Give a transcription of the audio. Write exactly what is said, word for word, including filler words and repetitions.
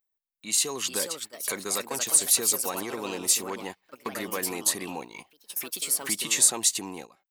и сел ждать, когда закончатся все запланированные на сегодня погребальные церемонии. К пяти часам стемнело.